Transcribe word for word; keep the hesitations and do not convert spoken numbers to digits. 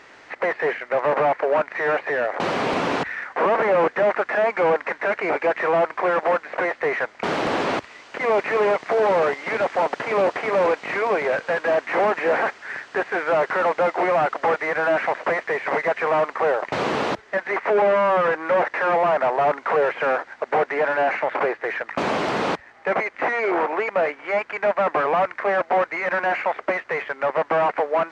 Space Station, November Alpha one, Sierra Sierra. Romeo, Delta Tango in Kentucky, we got you loud and clear aboard the Space Station. Kilo Juliet four, Uniform Kilo Kilo in Juliet, and uh, Georgia. This is uh, Colonel Doug Wheelock aboard the International Space Station. We got you loud and clear. N Z four R in North Carolina, loud and clear, sir, aboard the International Space Station. W two, Lima, Yankee November, loud and clear aboard the International Space Station, November Alpha one.